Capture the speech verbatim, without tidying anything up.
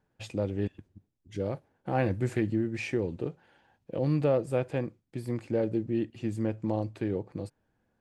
Maaşlar verilince. Aynen büfe gibi bir şey oldu. E, Onu da zaten bizimkilerde bir hizmet mantığı yok. Nasıl